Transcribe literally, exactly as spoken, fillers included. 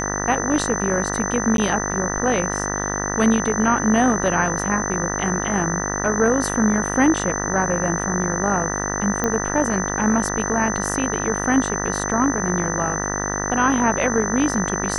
That wish of yours to give me up your place, when you did not know that I was happy with M M, arose from your friendship rather than from your love, and for the present I must be glad to see that your friendship is stronger than your love, but I have every reason to be